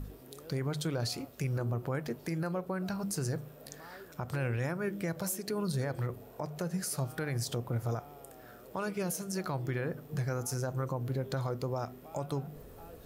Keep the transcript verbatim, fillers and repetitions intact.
তো এবার চলে আসি তিন নম্বর পয়েন্টে। তিন নম্বর পয়েন্টটা হচ্ছে যে আপনার র্যামের ক্যাপাসিটি অনুযায়ী আপনার অত্যাধিক সফটওয়্যার ইনস্টল করে ফেলা। অনেকে আছেন যে কম্পিউটারে দেখা যাচ্ছে যে আপনার কম্পিউটারটা হয়তো বা অত